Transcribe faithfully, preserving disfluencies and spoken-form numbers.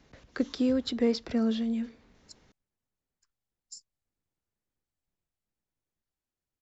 какие у тебя есть приложения